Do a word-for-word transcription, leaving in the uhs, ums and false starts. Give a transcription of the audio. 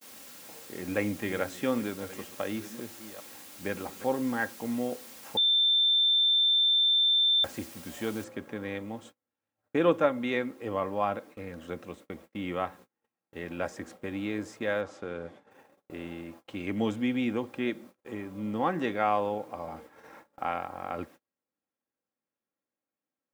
eh, la integración de nuestros países, ver la forma como las instituciones que tenemos, pero también evaluar en retrospectiva eh, las experiencias eh, eh, que hemos vivido que eh, no han llegado a, a, al